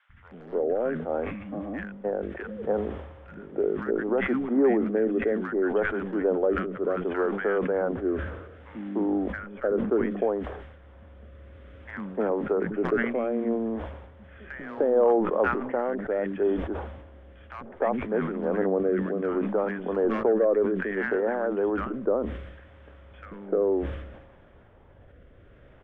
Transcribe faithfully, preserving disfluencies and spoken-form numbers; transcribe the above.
for a long time, uh-huh. and and the, the record deal was made with N K A Records, who then licensed it onto Rogue Caravan, who who at a certain point, you know, the, the declining sales of the soundtrack, they just stopped making them, and when they when they were done, when they had sold out everything that they had, they were just done. So